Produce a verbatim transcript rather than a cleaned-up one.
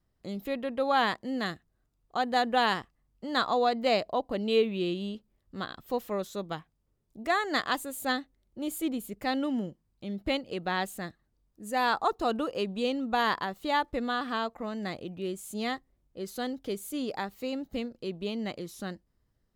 mfe dodow a na ɔda do a na ɔwɔ dɛ ɔkɔ n'awieyi ma foforo so ba. Ghana asesa ne cedi sika no mu mpɛn ebaasa. Dza ɔtɔ do ebien ba a afe apem ahaakron na aduosia esuon kesii afe mpem ebien na esuon.